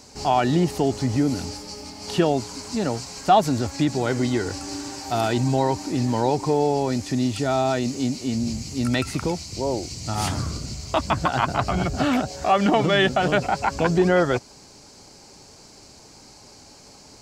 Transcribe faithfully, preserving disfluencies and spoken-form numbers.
are lethal to humans, kill, you know, thousands of people every year. Uh, in, Mor in Morocco, in Tunisia, in, in, in, in Mexico. Whoa. Uh, I'm not, I'm not very... don't, don't be nervous.